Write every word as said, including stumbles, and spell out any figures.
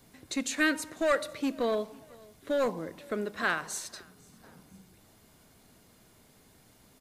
to transport people forward from the past.